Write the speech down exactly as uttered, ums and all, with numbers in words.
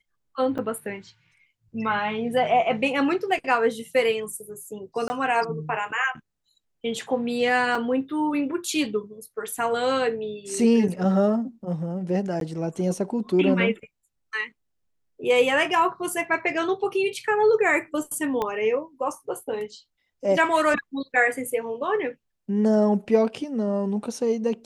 Espanta bastante. Mas é, é, bem, é muito legal as diferenças, assim. Quando eu morava no Paraná, a gente comia muito embutido, vamos por salame, Sim, presunto, aham, aham, verdade. Lá tem essa cultura, né? mas e aí é legal que você vai pegando um pouquinho de cada lugar que você mora. Eu gosto bastante. Você É, já morou em algum lugar sem ser Rondônia? não, pior que não, nunca saí daqui.